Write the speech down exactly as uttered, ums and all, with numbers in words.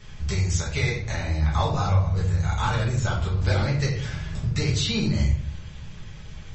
Pensa che eh, Auvaro ha realizzato veramente decine